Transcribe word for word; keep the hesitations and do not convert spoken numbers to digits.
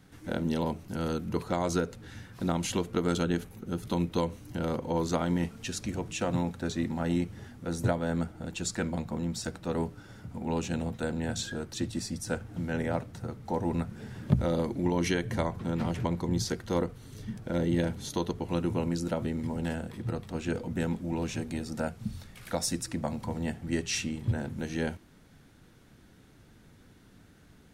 mělo docházet. Nám šlo v prvé řadě v tomto o zájmy českých občanů, kteří mají ve zdravém českém bankovním sektoru uloženo téměř tři tisíce miliard korun úložek a náš bankovní sektor je z tohoto pohledu velmi zdravý, mimo jiné i proto, že objem úložek je zde klasicky bankovně větší, než je